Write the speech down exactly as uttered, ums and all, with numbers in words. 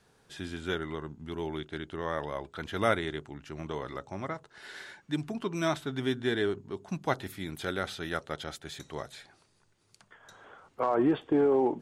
sesizărilor biroului teritorial al Cancelariei Republicii Moldova de la Comrat. Din punctul dumneavoastră de vedere, cum poate fi înțeleasă, iată, această situație? Este